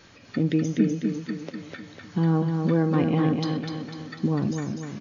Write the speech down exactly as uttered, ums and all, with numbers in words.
in B C, uh, where my aunt was.